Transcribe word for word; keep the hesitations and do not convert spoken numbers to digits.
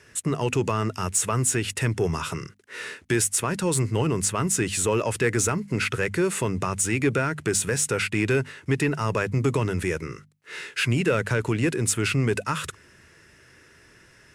Autobahn A zwanzig Tempo machen. Bis zweitausendneunundzwanzig soll auf der gesamten Strecke von Bad Segeberg bis Westerstede mit den Arbeiten begonnen werden. Schnieder kalkuliert inzwischen mit acht